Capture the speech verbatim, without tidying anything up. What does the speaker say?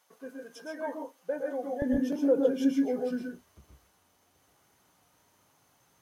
Fizycznego będą mieli czym nacieszyć oczy.